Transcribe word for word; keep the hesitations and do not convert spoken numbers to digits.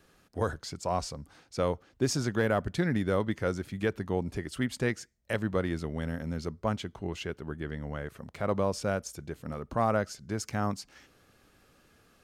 works. It's awesome. So this is a great opportunity though, because if you get the golden ticket sweepstakes, everybody is a winner. And there's a bunch of cool shit that we're giving away, from kettlebell sets to different other products, to discounts.